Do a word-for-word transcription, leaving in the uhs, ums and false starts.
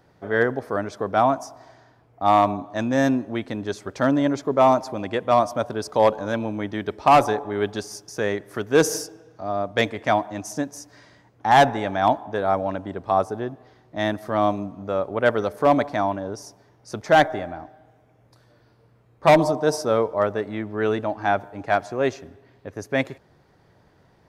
variable for underscore balance. Um, and then we can just return the underscore balance when the get balance method is called. And then when we do deposit, we would just say for this uh, bank account instance, add the amount that I want to be deposited. And from the whatever the from account is, subtract the amount. Problems with this, though, are that you really don't have encapsulation. If this bank